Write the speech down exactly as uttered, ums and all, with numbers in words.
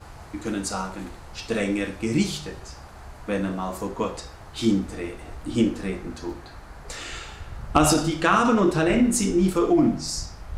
Wir können sagen, strenger gerichtet, wenn er mal vor Gott hintre hintreten tut. Also die Gaben und Talente sind nie für uns.